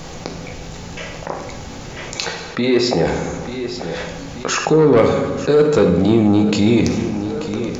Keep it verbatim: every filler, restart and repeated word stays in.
Песня. Школа — это дневники.